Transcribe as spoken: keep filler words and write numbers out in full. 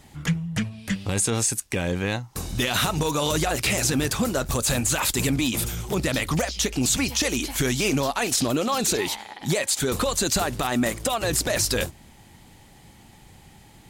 Weißt du, was jetzt geil wäre? Der Hamburger Royal Käse mit hundert Prozent saftigem Beef und der McWrap Chicken Sweet Chili für je nur eins neunundneunzig. Jetzt für kurze Zeit bei McDonald's Beste.